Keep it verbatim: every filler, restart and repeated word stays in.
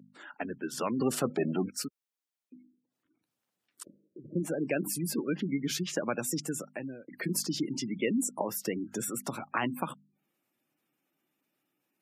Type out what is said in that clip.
eine besondere Verbindung zu. Ich finde es eine ganz süße, ulkige Geschichte, aber dass sich das eine künstliche Intelligenz ausdenkt, das ist doch einfach